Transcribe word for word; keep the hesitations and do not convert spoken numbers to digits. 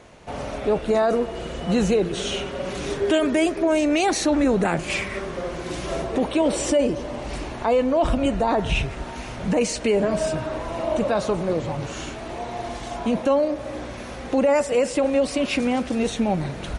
Eu quero dizer-lhes, também com imensa humildade, porque eu sei a enormidade da esperança que está sobre meus ombros. Então, por esse, esse é o meu sentimento nesse momento.